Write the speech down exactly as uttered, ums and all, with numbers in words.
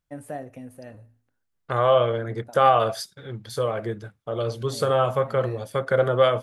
كان سهل كان سهل. اه انا طب جبتها بس- بسرعة جدا. خلاص بص انا ماشي هفكر، يعني. هفكر انا بقى